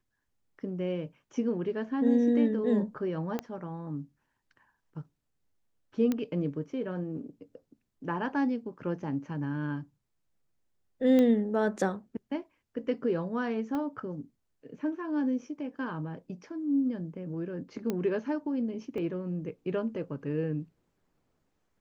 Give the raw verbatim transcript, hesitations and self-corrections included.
근데 지금 우리가 사는 음, 시대도 음, 그 영화처럼 막 비행기, 아니 뭐지? 이런 날아다니고 그러지 않잖아. 음, 맞아. 근데 그때 그 영화에서 그 상상하는 시대가 아마 이천 년대 뭐 이런 지금 우리가 살고 있는 시대 이런 데, 이런 때거든.